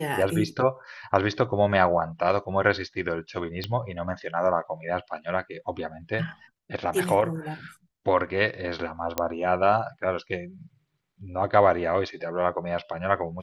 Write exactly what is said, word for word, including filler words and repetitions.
Y Ya, has y visto, has visto cómo me he aguantado, cómo he resistido el chauvinismo y no he mencionado la comida española, que obviamente ah, es la tienes que mejor hablar. porque es la más variada. Claro, es que no acabaría hoy si te hablo de la comida española como